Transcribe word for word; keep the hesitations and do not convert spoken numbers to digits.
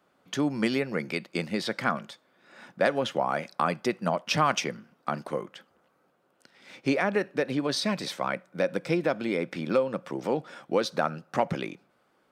two million ringgit in his account. That was why I did not charge him." Unquote. He added that he was satisfied that the K W A P loan approval was done properly.